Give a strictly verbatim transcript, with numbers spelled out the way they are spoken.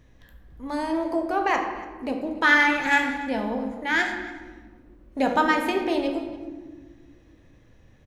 มึงกูก็แบบเดี๋ยวกูไปอ่ะเดี๋ยวนะเดี๋ยวประมาณสิ้นปีนี้กู